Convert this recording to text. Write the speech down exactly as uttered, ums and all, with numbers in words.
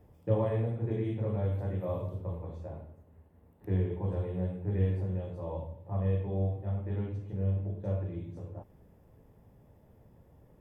영화에는 그들이 들어갈 자리가 없었던 것이다. 그 고장에는 들에 설면서 밤에도 양떼를 지키는 목자들이 있었다.